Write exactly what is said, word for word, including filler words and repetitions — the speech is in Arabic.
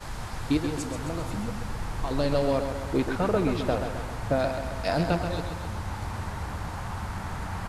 إذا برمجة فيه الله ينور ويتخرج يشتغل. فأنت